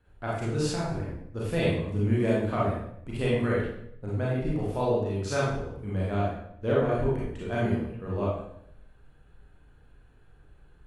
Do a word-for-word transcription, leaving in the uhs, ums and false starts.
After this happening, the fame of the Mugen Kaien became great, and many people followed the example of Umegai, thereby hoping to emulate her luck.